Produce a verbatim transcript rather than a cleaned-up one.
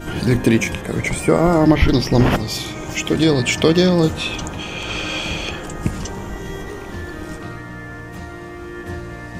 Электрички, короче, все. А, машина сломалась. Что делать? Что делать?